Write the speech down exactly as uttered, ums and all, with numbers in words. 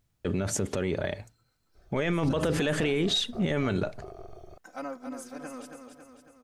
بنفس الطريقة يعني، ويا اما البطل في الاخر يعيش يا اما لا. انا بالنسبه لي انا